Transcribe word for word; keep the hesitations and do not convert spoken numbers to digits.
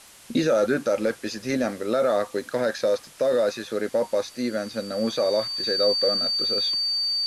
Isa ja tütar leppisid hiljem küll ära, kuid kaheksa aastat tagasi suri papa Stevenson U S A lahtiseid autoõnnetuses.